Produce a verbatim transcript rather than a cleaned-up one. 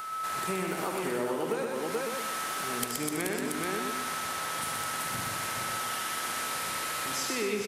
Pan up here a little bit, a little bit, and zoom in, zoom in. You see.